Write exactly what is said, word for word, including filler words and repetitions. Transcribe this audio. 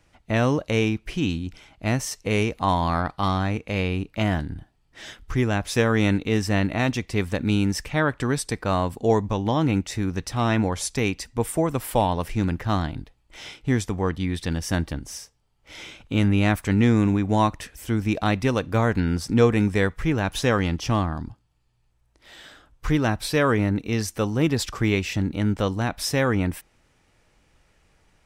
L A P S A R I A N. Prelapsarian is an adjective that means characteristic of or belonging to the time or state before the fall of humankind. Here's the word used in a sentence. In the afternoon we walked through the idyllic gardens, noting their prelapsarian charm. Prelapsarian is the latest creation in the Lapsarian